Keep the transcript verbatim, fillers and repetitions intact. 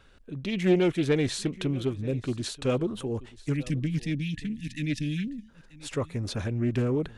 Did you notice any symptoms of mental disturbance or irritability at any time? Struck in Sir Henry Durwood.